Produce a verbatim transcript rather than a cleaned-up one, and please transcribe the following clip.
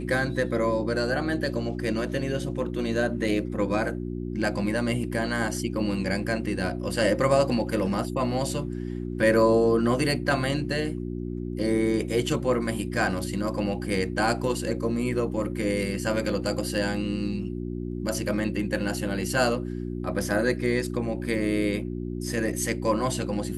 picante, pero verdaderamente como que no he tenido esa oportunidad de probar la comida mexicana así como en gran cantidad. O sea, he probado como que lo más famoso, pero no directamente eh, hecho por mexicanos, sino como que tacos he comido porque sabe que los tacos se han básicamente internacionalizado, a pesar de que es como que se, de- se conoce como si